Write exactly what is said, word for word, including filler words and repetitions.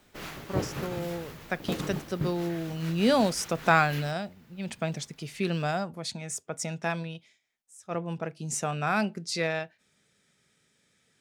Po prostu taki wtedy to był news totalny. Nie wiem, czy pamiętasz takie filmy właśnie z pacjentami z chorobą Parkinsona, gdzie